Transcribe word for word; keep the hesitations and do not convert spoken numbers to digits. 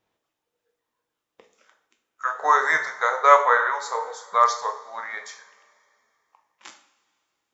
какой вид и когда появился в государствах двуречья